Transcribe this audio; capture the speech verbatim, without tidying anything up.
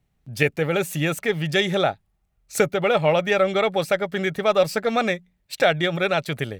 ଯେତେବେଳେ ସି.ଏସ୍.କେ. ବିଜୟୀ ହେଲା, ସେତେବେଳେ ହଳଦିଆ ରଙ୍ଗର ପୋଷାକ ପିନ୍ଧିଥିବା ଦର୍ଶକମାନେ ଷ୍ଟାଡିୟମରେ ନାଚୁଥିଲେ।